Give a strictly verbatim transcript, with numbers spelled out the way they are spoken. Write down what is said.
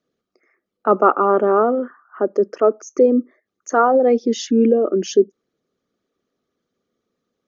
Aber Arar hatte trotzdem zahlreiche Schüler und Schützen.